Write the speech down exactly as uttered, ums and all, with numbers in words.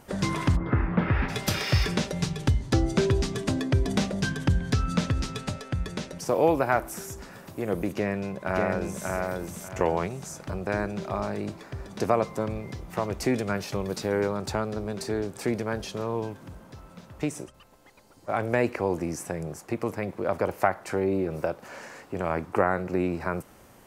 So all the hats, you know, begin as, as drawings, and then I develop them from a two-dimensional material and turn them into three-dimensional pieces. I make all these things. People think I've got a factory and that, you know, I grandly hand.